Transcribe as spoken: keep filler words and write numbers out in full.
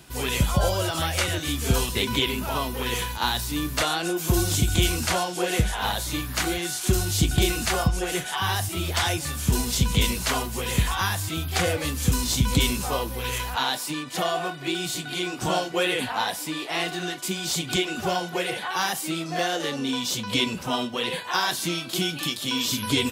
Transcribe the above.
with it. All of my Italy girls, they getting fun with it. I see Banu Boo, she getting fun with it. I see Grizz too, she getting fun with it. I see Isis Boo, she getting fun with it. I see Karen too, she getting fun with it. I see Tara B, she getting fun with it. I see Angela T, she getting fun with it. I see Melanie, she getting fun with it. I see Kiki Key, she getting